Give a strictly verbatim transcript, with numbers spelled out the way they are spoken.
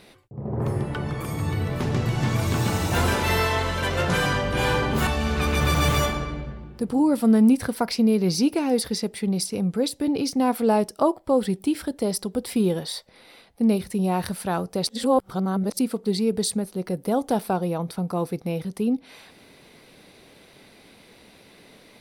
De broer van de niet-gevaccineerde ziekenhuisreceptioniste in Brisbane is naar verluidt ook positief getest op het virus. De negentienjarige vrouw testte zo positief op de zeer besmettelijke Delta-variant van covid negentien...